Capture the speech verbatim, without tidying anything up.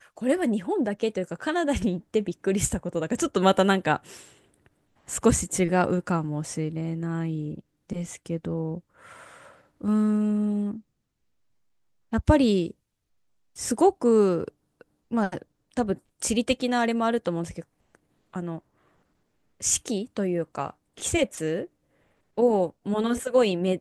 これは日本だけというか、カナダに行ってびっくりしたことだから、ちょっとまたなんか、少し違うかもしれないですけど、うーん、やっぱり、すごく、まあ、多分地理的なあれもあると思うんですけど、あの、四季というか、季節をものすごいめ、